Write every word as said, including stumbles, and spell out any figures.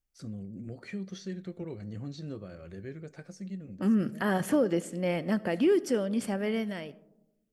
その目標としているところが日本人の場合はレベルが高すぎるんですよね。うん、あ、そうですね。なんか流暢に喋れない